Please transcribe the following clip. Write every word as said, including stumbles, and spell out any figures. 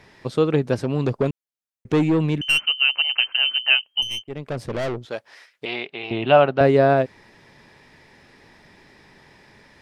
nosotros y te hacemos un descuento. He pedido mil y quieren cancelarlo. O sea, eh, eh, la verdad ya